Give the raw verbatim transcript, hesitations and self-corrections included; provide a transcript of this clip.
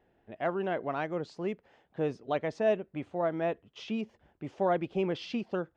And every night when I go to sleep, because like I said, before I met Sheath, before I became a sheather,